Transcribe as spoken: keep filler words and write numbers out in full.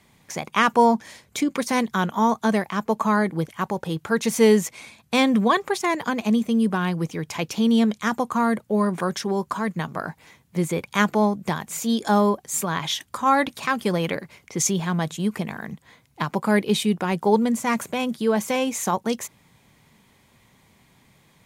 at Apple, two percent on all other Apple Card with Apple Pay purchases, and one percent on anything you buy with your titanium Apple Card or virtual card number. Visit apple.co slash card calculator to see how much you can earn. Apple Card issued by Goldman Sachs Bank U S A, Salt Lake City.